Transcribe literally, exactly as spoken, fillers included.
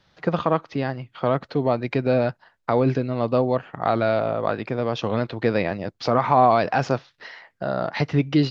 كده خرجت يعني خرجت وبعد كده حاولت ان انا ادور على بعد كده بقى شغلانات وكده يعني بصراحة للاسف. آه، حتة الجيش